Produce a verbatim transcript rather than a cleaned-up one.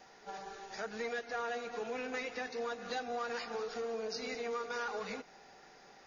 حرمت عليكم الميتة والدم ولحم الخنزير وما أهل